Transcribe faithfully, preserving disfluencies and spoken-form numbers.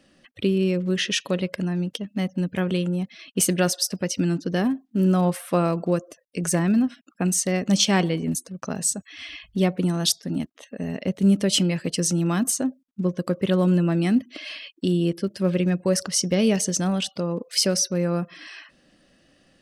при Высшей школе экономики на это направление и собиралась поступать именно туда, но в год экзаменов, в конце, в начале одиннадцатого класса, я поняла, что нет, это не то, чем я хочу заниматься. Был такой переломный момент, и тут во время поисков себя я осознала, что все свое